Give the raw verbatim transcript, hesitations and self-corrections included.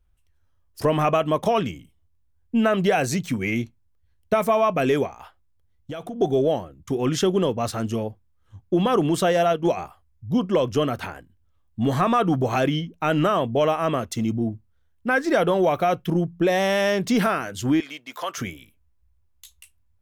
From Herbert Macaulay, Nnamdi Azikiwe, Tafawa Balewa, Yakubu Gowon to Olusegun Obasanjo, Umaru Musa Yar'Adua, Goodluck Jonathan, Muhammadu Buhari, and now Bola Ahmed Tinubu, Nigeria don waka through plenty hands wey lead the country.